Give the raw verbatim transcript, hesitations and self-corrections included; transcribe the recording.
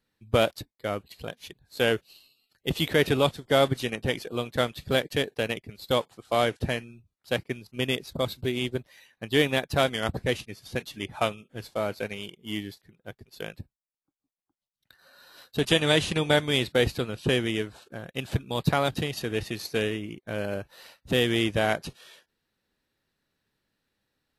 but garbage collection. So if you create a lot of garbage and it takes a long time to collect it, then it can stop for five, ten seconds, minutes possibly even, and during that time your application is essentially hung as far as any users can, are concerned. So generational memory is based on the theory of uh, infant mortality. So this is the uh, theory that